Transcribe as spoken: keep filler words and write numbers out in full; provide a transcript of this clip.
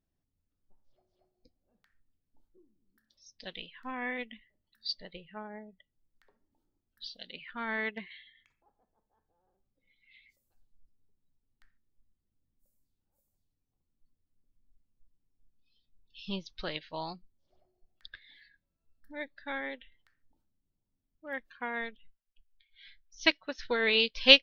Study hard, study hard, study hard. He's playful. Work hard, work hard. Sick with worry, take